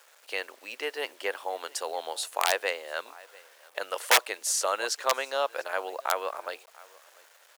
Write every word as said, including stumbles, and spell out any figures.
Again, we didn't get home until almost five a.m. and the fucking sun is coming up, and I will, I will, I'm like,